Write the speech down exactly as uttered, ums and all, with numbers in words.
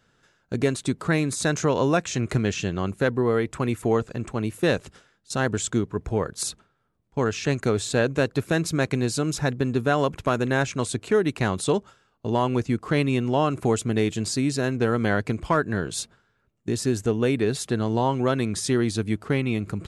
against Ukraine's Central Election Commission on February twenty-fourth and twenty-fifth, Cyberscoop reports. Poroshenko said that defense mechanisms had been developed by the National Security Council, along with Ukrainian law enforcement agencies and their American partners. This is the latest in a long-running series of Ukrainian complaints